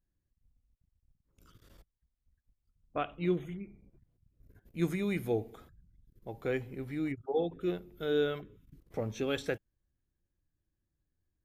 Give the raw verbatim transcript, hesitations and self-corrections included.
Pá, eu vi, eu vi o Evoque, ok? Eu vi o Evoque, eh, pronto, ele é